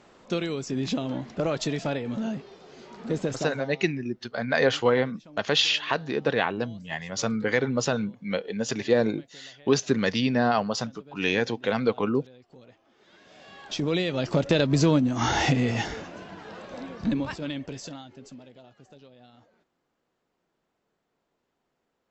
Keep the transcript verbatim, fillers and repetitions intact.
vittoriosi diciamo, però ci rifaremo dai. Questa è مثلا stata الاماكن اللي بتبقى النائيه شويه ما فيهاش حد يقدر يعلمهم، يعني مثلا غير مثلا م- الناس اللي فيها ال- وسط المدينه او مثلا في الكليات والكلام ده كله. ci voleva, il quartiere ha bisogno e l'emozione è impressionante, insomma regala questa gioia